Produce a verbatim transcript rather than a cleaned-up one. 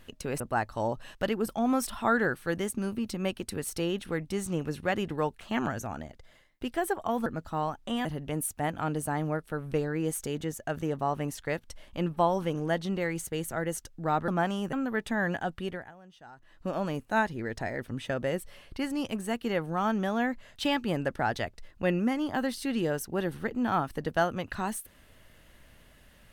to a black hole, but it was almost harder for this movie to make it to a stage where Disney was ready to roll cameras on it. Because of all that McCall and had been spent on design work for various stages of the evolving script, involving legendary space artist Robert Money and the return of Peter Ellenshaw, who only thought he retired from showbiz, Disney executive Ron Miller championed the project when many other studios would have written off the development costs.